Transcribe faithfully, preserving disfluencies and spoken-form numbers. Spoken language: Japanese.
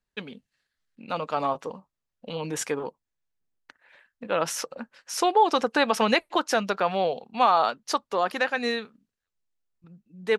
趣味なのかなと思うんですけど。だからそ、そう思うと、例えばその猫ちゃんとかも、まあ、ちょっと明らかにデ